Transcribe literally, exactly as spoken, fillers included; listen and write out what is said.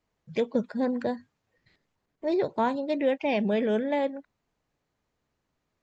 tiêu cực hơn cơ. Ví dụ có những cái đứa trẻ mới lớn lên